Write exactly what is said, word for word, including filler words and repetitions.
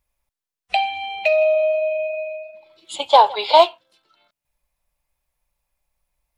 Xin chào quý khách.